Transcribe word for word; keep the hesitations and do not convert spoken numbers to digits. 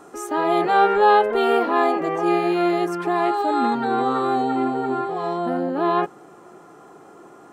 Sign of love behind the tears cried for no one.